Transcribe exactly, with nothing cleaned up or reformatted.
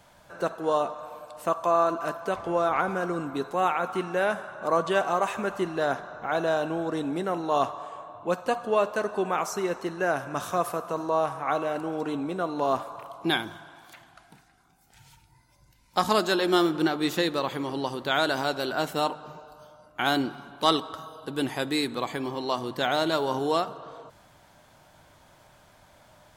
التقوى، فقال: التقوى عمل بطاعة الله رجاء رحمة الله على نور من الله، والتقوى ترك معصية الله مخافة الله على نور من الله. نعم. أخرج الإمام ابن أبي شيبة رحمه الله تعالى هذا الأثر عن طلق بن حبيب رحمه الله تعالى، وهو